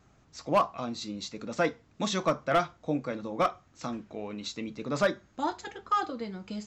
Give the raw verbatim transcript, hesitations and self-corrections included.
そこは安心してください。もしよかったら今回の動画参考にしてみてください。バーチャルカードでの決